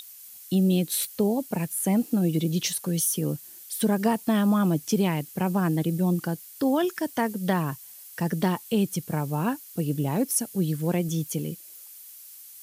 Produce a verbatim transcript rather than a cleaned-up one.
имеет стопроцентную юридическую силу. Суррогатная мама теряет права на ребенка только тогда, когда эти права появляются у его родителей.